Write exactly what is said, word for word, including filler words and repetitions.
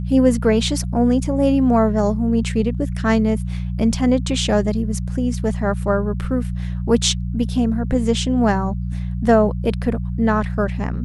He was gracious only to Lady Morville, whom he treated with kindness, intended to show that he was pleased with her for a reproof which became her position well, though it could not hurt him.